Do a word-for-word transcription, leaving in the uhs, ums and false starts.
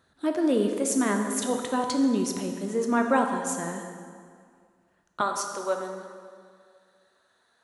I believe this man that's talked about in the newspapers is my brother, sir, answered the woman.